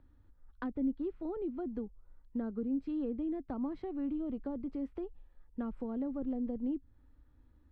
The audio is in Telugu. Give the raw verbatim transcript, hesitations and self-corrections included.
అతనికి ఫోన్ ఇవ్వద్దు. నా గురించి ఏదైనా తమాషా వీడియో రికార్డు చేస్తే నా ఫాలోవర్లందర్నీ